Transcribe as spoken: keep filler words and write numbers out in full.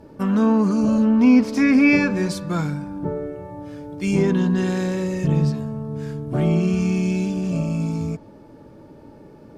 I don't know who needs to hear this, but the internet isn't real.